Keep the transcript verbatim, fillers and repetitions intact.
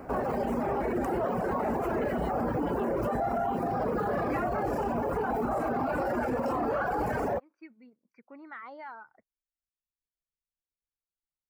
انتي بي- تكوني معايا